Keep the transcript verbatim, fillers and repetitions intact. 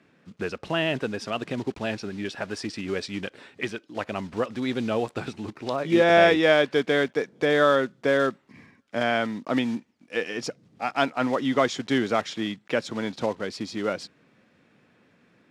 there's a plant and there's some other chemical plants, and then you just have the C C U S unit. Is it like an umbrella? Do we even know what those look like? Yeah, they... yeah, they're they're they are they're. Um, I mean, it's and and what you guys should do is actually get someone in to talk about C C U S.